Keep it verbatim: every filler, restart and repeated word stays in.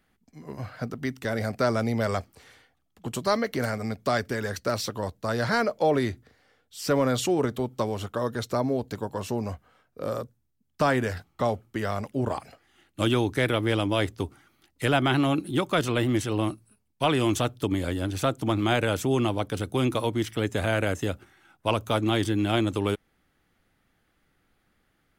häntä pitkään ihan tällä nimellä. Kutsutaan mekin häntä nyt taiteilijaksi tässä kohtaa. Ja hän oli semmoinen suuri tuttavuus, joka oikeastaan muutti koko sun ö, taidekauppiaan uran. No joo, kerran vielä vaihtui. Elämähän on, jokaisella ihmisellä on paljon sattumia ja se sattumat määrää suunnan, vaikka sä kuinka opiskelet ja hääräät ja valkkaat naisen, ne aina tulee